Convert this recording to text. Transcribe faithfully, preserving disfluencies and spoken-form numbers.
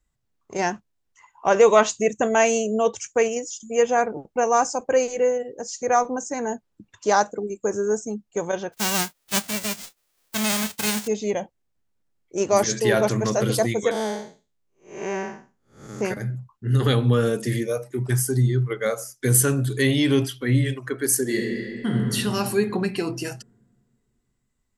Yeah. Olha, eu gosto de ir também noutros países, de viajar para lá só para ir eh, assistir a alguma cena, tipo teatro e coisas assim, que eu vejo que também é uma experiência gira. E Ver gosto, teatro gosto bastante e noutras quero fazer. línguas. Ok. Sim. Não é uma atividade que eu pensaria, por acaso. Pensando em ir a outro país, nunca pensaria. Hum, deixa lá ver como é que é o teatro.